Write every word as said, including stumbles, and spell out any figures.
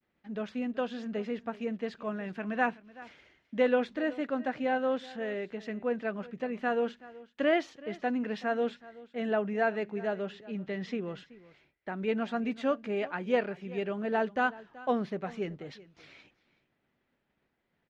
doscientos sesenta y seis pacientes con la enfermedad. De los trece contagiados eh, que se encuentran hospitalizados, tres están ingresados en la unidad de cuidados intensivos. También nos han dicho que ayer recibieron el alta once pacientes.